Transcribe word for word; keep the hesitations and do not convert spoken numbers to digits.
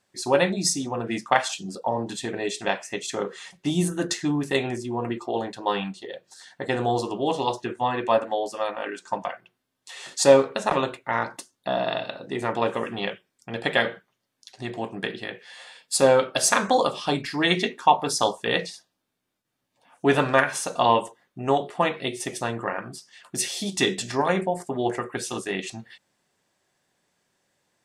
So whenever you see one of these questions on determination of X H two O, these are the two things you want to be calling to mind here. Okay, the moles of the water loss divided by the moles of an anhydrous compound. So let's have a look at uh, the example I've got written here. I'm going to pick out the important bit here. So a sample of hydrated copper sulfate with a mass of zero point eight six nine grams was heated to drive off the water of crystallization